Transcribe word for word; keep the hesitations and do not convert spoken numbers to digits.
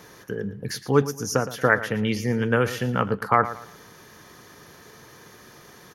exploits this abstraction using the notion of a card